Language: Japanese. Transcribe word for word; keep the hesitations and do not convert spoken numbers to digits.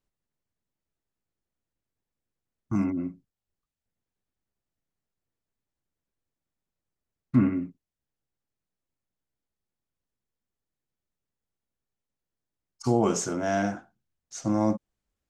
うん、うん。そうですよね。その